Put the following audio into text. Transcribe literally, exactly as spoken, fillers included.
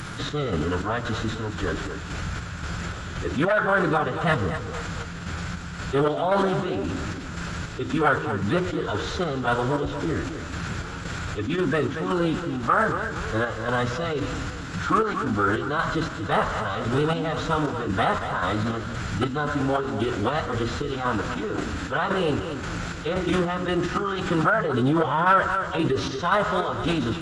sin and of righteousness and of judgment. If you are going to go to heaven, it will only be if you are convicted of sin by the Holy Spirit. If you've been truly converted, and I, and I say truly converted, not just baptized. We may have some who have been baptized and did nothing more than get wet or just sitting on the pew. But I mean, if you have been truly converted and you are a disciple of Jesus